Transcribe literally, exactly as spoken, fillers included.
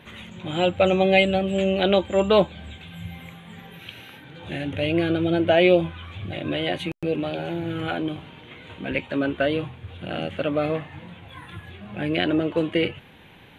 Mahal pa naman ngayon ng ano, krudo. Ayan, pahinga naman tayo. Maya maya siguro mga ano, balik naman tayo sa trabaho. Pahinga naman konti.